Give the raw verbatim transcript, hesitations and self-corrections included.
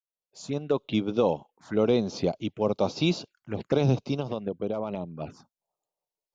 siendo Quibdó, Florencia y Puerto Asís los tres destinos donde operaban ambas.